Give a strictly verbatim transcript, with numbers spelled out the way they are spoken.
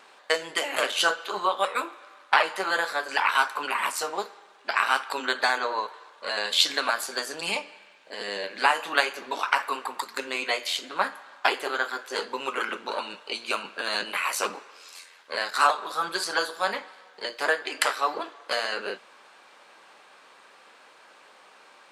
اندحر شطو بقعو اي تبرخت لعقاتكم لحسبوت لعقاتكم لدانو شلمات سلازنيه لايتو لايت بقعاتكم كم كتقلني لايت شلمات اي تبرخت بمدر لبقم يوم نحسبو خمسة سلازخانه تردي كخون